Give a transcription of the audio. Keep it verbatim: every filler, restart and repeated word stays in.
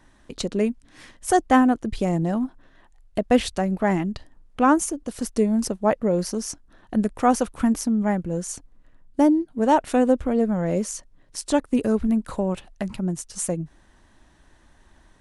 Chidley sat down at the piano, a Bechstein grand, glanced at the festoons of white roses and the cross of crimson ramblers, then, without further preliminaries, struck the opening chord and commenced to sing.